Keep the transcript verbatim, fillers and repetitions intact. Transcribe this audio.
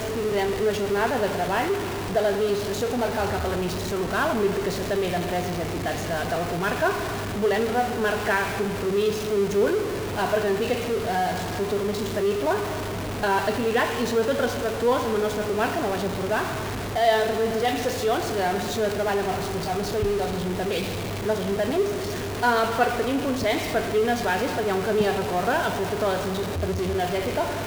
Tindrem una jornada de treball de l'administració comarcal cap a l'administració local, amb l'implicació també d'empreses i entitats de, de la comarca. Volem remarcar compromís conjunt eh, per garantir aquest eh, futur més sostenible, eh, equilibrat i sobretot respectuós amb la nostra comarca, amb el Baix Empordà. Eh, realitzarem sessions, una sessió de treball amb els responsables dels ajuntaments, dels ajuntaments eh, per tenir un consens, per tenir unes bases, perquè hi ha un camí a recórrer, a fer tota la transició energètica,